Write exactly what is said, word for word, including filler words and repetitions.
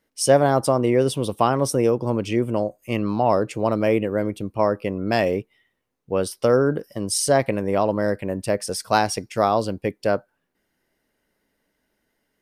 Seven outs on the year. This one was a finalist in the Oklahoma Juvenile in March. Won a maiden at Remington Park in May. Was third and second in the All-American and Texas Classic trials and picked up